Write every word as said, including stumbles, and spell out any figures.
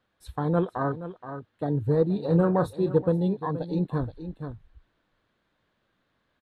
Its final arc can vary enormously depending on the inker.